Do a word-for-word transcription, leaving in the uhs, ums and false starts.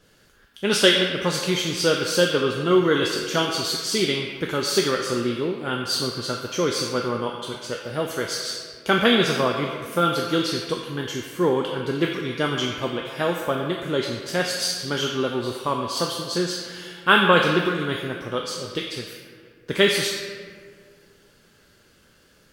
In a statement, the prosecution service said there was no realistic chance of succeeding because cigarettes are legal and smokers have the choice of whether or not to accept the health risks. Campaigners have argued that the firms are guilty of documentary fraud and deliberately damaging public health by manipulating tests to measure the levels of harmless substances and by deliberately making their products addictive. The case was